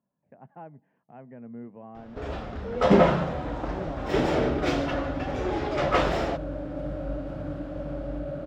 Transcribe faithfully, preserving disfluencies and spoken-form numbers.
I'm I'm going to move on.